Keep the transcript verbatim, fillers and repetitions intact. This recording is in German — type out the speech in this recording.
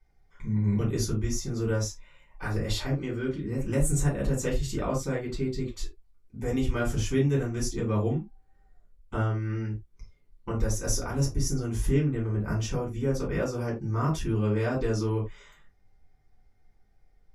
Mhm. Und ist so ein bisschen so, dass, also er scheint mir wirklich, letztens hat er tatsächlich die Aussage getätigt, wenn ich mal verschwinde, dann wisst ihr warum. Ähm, und das ist alles ein bisschen so ein Film, den man mit anschaut, wie als ob er so halt ein Märtyrer wäre, der so